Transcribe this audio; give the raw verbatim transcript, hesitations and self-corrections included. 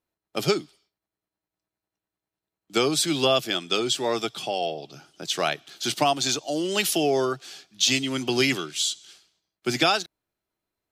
Of who? Those who love him, those who are the called. That's right. So his promise is only for genuine believers. But God's